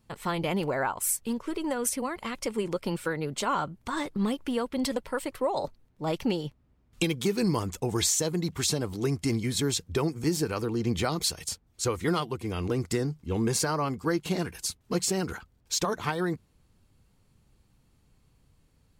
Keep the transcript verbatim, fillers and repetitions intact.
find anywhere else, including those who aren't actively looking for a new job, but might be open to the perfect role, like me. In a given month, over seventy percent of LinkedIn users don't visit other leading job sites. So if you're not looking on LinkedIn, you'll miss out on great candidates, like Sandra. Start hiring.